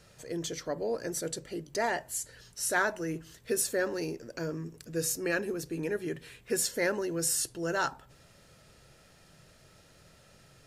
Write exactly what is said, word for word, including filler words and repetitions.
into trouble. And so to pay debts, sadly, his family, um, this man who was being interviewed, his family was split up.